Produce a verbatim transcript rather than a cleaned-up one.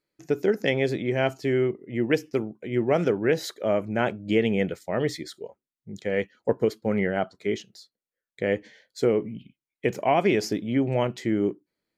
The third thing is that you have to, you risk the, you run the risk of not getting into pharmacy school, okay, or postponing your applications, okay? So it's obvious that you want to